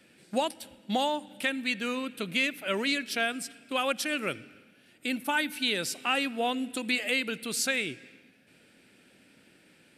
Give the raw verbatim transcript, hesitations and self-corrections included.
What more can we do to give a real chance to our children? In five years, I want to be able to say,